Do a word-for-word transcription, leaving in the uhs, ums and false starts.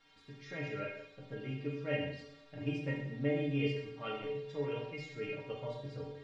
the treasurer of the League of Friends, and he spent many years compiling a pictorial history of the hospital.